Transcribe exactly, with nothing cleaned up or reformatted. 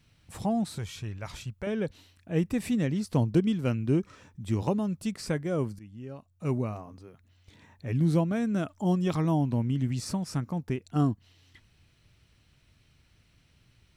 France, chez l'Archipel, a été finaliste en deux mille vingt-deux du Romantic Saga of the Year Awards. Elle nous emmène en Irlande en mille huit cent cinquante et un.